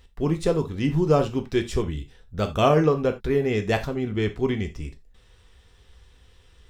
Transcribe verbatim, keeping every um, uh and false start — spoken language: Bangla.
পরিচালক ঋভু দাশগুপ্তের ছবি দ্য গার্ল অন দ্য ট্রেনে দেখা মিলবে পরিণীতির।